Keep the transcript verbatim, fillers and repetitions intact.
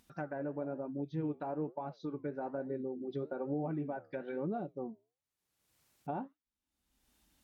था डायलॉग बना था, मुझे उतारो पांच सौ रुपए ज्यादा ले लो, मुझे उतारो, वो वाली बात कर रहे हो ना तो? हाँ।